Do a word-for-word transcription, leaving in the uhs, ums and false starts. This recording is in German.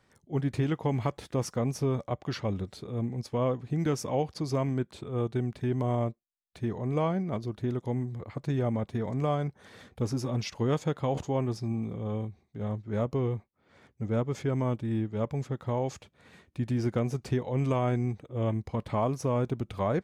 Und die Telekom hat das Ganze abgeschaltet. Ähm, und zwar hing das auch zusammen mit äh, dem Thema T-Online. Also Telekom hatte ja mal T-Online. Das ist an Ströer verkauft worden. Das ist ein, äh, ja, Werbe, eine Werbefirma, die Werbung verkauft, die diese ganze T-Online ähm, Portalseite betreibt.